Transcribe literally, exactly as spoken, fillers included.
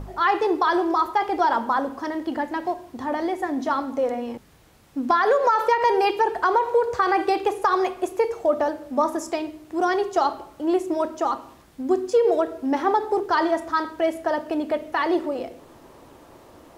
आए दिन बालू माफिया के द्वारा बालू खनन की घटना को धड़ल्ले से अंजाम दे रहे हैं। बालू माफिया का नेटवर्क अमरपुर थाना गेट के सामने स्थित होटल, बस स्टैंड, पुरानी चौक, इंग्लिश मोड़ चौक, बुच्ची मोड़, महमदपुर काली स्थान, प्रेस क्लब के निकट फैली हुई है।